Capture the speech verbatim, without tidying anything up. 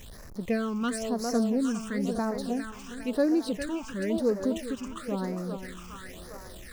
The girl must have some woman friend about her, if only to talk her into a good fit of crying.